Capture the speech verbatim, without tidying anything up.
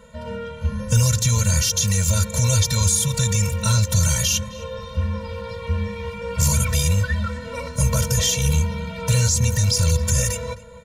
În orice oraș, cineva cunoaște o sută din alt oraș. Vorbim, împărtășim, transmitem salutări.